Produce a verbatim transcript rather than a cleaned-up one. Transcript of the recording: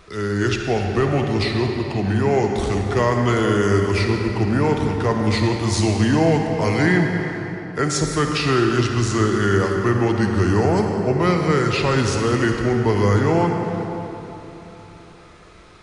יש פה הרבה מאוד רשויות מקומיות, חלקן רשויות מקומיות, חלקן רשויות אזוריות, ערים. אין ספק שיש בזה הרבה מאוד היגיון. אומר שי יזרעאלי אתמול בראיון,